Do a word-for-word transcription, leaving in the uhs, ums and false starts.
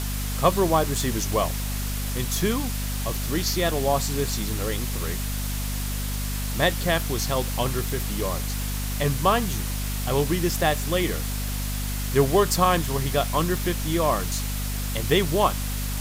Cover wide receivers well. In two of three Seattle losses this season, they're eight and three, Metcalf was held under fifty yards. And mind you, I will read the stats later, there were times where he got under fifty yards, and they won.